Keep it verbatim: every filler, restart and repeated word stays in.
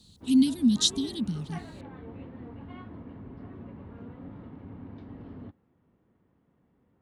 I never much thought about it.